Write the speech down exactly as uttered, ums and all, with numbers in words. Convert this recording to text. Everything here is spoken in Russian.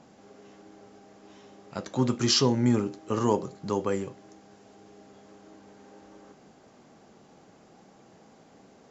откуда пришел мир робот долбоеб